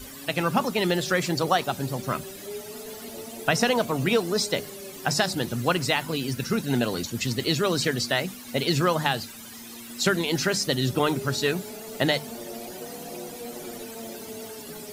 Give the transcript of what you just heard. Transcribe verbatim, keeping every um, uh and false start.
and Republican administrations alike up until Trump. By setting up a realistic assessment of what exactly is the truth in the Middle East, which is that Israel is here to stay, that Israel has certain interests that it is going to pursue, and that